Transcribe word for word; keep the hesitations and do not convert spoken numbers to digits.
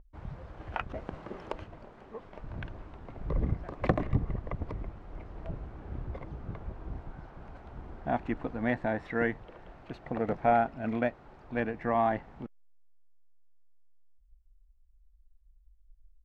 After you put the metho through, just pull it apart and let let it dry.